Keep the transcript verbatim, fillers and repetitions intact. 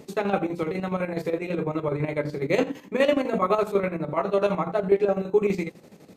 அப்படின்னு சொல்லிட்டு இந்த மாதிரியான செய்திகளுக்கு வந்து பாத்தீங்கன்னா கிடைச்சிருக்கு. மேலும் இந்த பகாசுரன் இந்த படத்தோட மத்த அப்டேட்ல வந்து கூடிய